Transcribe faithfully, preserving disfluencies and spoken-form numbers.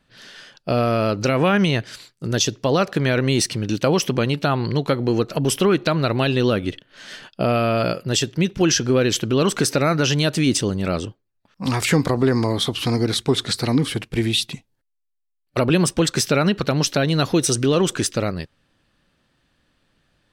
дровами, значит, палатками армейскими для того, чтобы они там, ну, как бы вот обустроить там нормальный лагерь. Значит, МИД Польши говорит, что белорусская сторона даже не ответила ни разу. А в чем проблема, собственно говоря, с польской стороны все это привезти? Проблема с польской стороны, потому что они находятся с белорусской стороны.